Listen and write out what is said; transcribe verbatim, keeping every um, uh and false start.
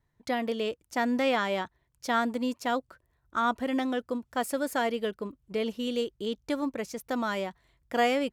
നൂറ്റാണ്ടിലെ ചന്തയായ ചാന്ദ്‌നി ചൗക്ക്, ആഭരണങ്ങൾക്കും കസവു സാരികൾക്കും ഡൽഹിയിലെ ഏറ്റവും പ്രശസ്തമായ ക്രയവിക്രയ കേന്ദ്രമാണ്.